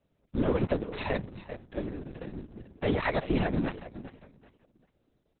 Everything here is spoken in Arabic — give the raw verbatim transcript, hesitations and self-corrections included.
لو انت بتحب اي حاجة فيها جمال